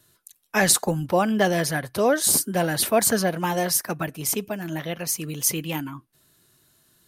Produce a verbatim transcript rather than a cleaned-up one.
Es compon de desertors de les forces armades que participen en la guerra civil siriana.